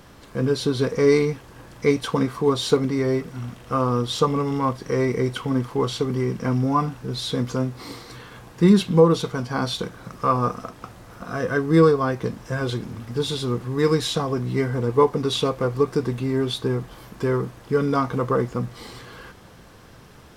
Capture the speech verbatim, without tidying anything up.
and this is an A eight twenty-four seventy-eight. Uh, some of them are marked A eight twenty-four seventy-eight M one. It's the same thing. These motors are fantastic. Uh, I, I really like it. It has a, this is a really solid gear head. I've opened this up. I've looked at the gears. They're, they're, you're not going to break them.